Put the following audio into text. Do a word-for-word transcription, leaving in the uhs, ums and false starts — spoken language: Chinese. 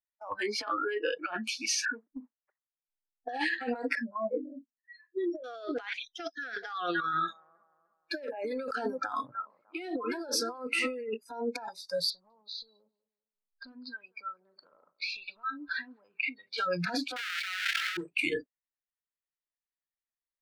到很小的那个软体生物，还蛮可爱的。那个白天就看得到了吗？对，白天就看得到了。因为我那个时候去 Fun Dive 的时候是跟着一个那个喜欢拍微距的教练，他是专门教微距的。